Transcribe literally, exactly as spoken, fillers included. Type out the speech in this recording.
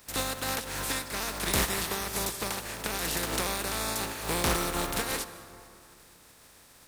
Todas cicatrizes marcam sua trajetória. Ouro não tem